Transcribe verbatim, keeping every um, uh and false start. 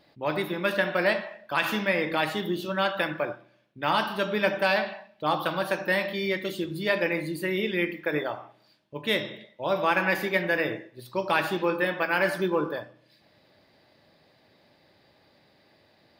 बहुत ही famous temple है काशी में, ये काशी विश्वनाथ टेम्पल। नाथ जब भी लगता है तो आप समझ सकते हैं कि ये तो शिव जी या गणेश जी से ही रिलेटेड करेगा। ओके, और वाराणसी के अंदर है, जिसको काशी बोलते हैं, बनारस भी बोलते हैं।